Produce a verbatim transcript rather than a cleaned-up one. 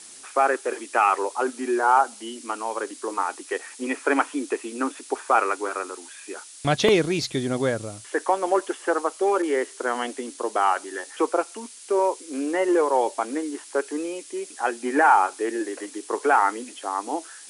fare per evitarlo, al di là di manovre diplomatiche? In estrema sintesi, non si può fare la guerra alla Russia. Ma c'è il rischio di una guerra? Secondo molti osservatori è estremamente improbabile, soprattutto nell'Europa, negli Stati Uniti, al di là delle, dei, dei proclami, diciamo,